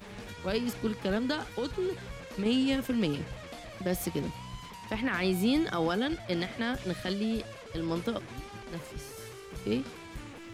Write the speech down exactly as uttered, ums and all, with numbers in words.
كويس. كل الكلام ده قطن مية في المية بس كده. فاحنا عايزين اولا ان احنا نخلي المنطقة تنفس. اوكي